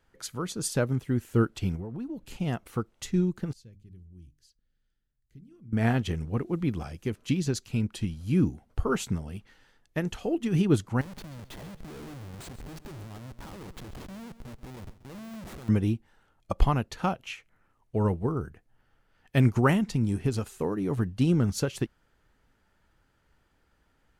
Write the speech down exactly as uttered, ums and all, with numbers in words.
verses seven through thirteen, where we will camp for two consecutive weeks. Can you imagine what it would be like if Jesus came to you personally and told you he was granting you temporary use of his divine power to heal people of any infirmity upon a touch or a word, and granting you his authority over demons such that